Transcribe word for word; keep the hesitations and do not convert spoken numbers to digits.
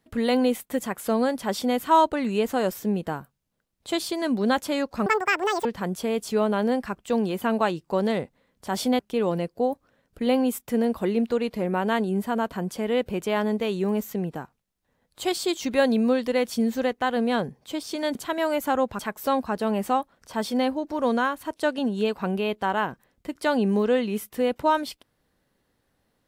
블랙리스트 작성은 자신의 사업을 위해서였습니다. 최 씨는 문화체육관광부 단체에 지원하는 각종 예산과 이권을 자신의 길 원했고 블랙리스트는 걸림돌이 될 만한 인사나 단체를 배제하는 데 이용했습니다. 최 씨 주변 인물들의 진술에 따르면 최 씨는 차명회사로 작성 과정에서 자신의 호불호나 사적인 이해관계에 따라 특정 인물을 리스트에 포함시키